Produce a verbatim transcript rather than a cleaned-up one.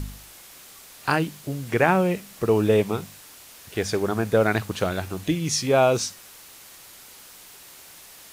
Hay un grave problema que seguramente habrán escuchado en las noticias,